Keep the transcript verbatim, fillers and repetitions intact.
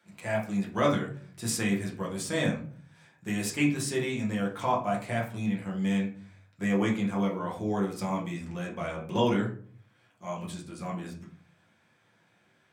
Kathleen's brother to save his brother Sam. They escape the city and they are caught by Kathleen and her men. They awaken, however, a horde of zombies led by a bloater, um, which is the zombies